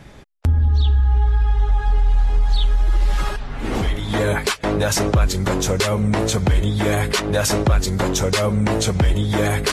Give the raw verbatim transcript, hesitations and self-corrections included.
나서 빠진 것처럼 미쳐 매니악 나서 빠진 것처럼 미쳐 매니악